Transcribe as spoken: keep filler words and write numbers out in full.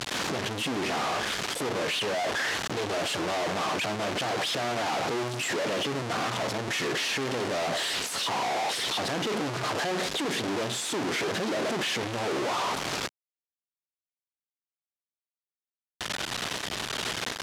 电视剧上，或者是那个什么网上的照片啊，都觉得这个马好像只吃这个草，好像这个马它就是一个素食，它也不吃肉啊。